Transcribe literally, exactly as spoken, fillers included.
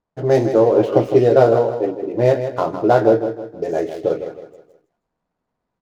Fragmento es considerado el primer unplugged de la historia.